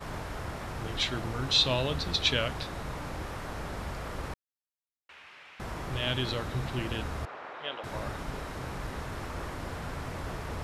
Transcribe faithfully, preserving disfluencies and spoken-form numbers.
Make sure merge solids is checked. And that is our completed handlebar.